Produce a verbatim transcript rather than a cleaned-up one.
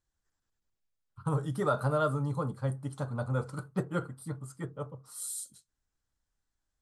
あの、行けば必ず日本に帰ってきたくなくなるとかってよく聞きますけど。